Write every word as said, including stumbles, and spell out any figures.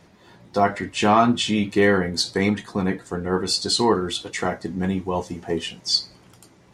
Doctor John G. Gehring's famed clinic for nervous disorders attracted many wealthy patients.